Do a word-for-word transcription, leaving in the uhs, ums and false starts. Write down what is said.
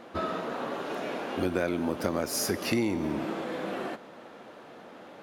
من المتمسكين